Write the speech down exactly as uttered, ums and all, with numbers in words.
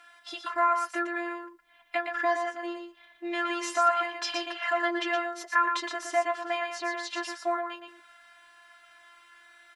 He crossed the room, and presently Millie saw him take Helen Jones out to the set of lancers just forming.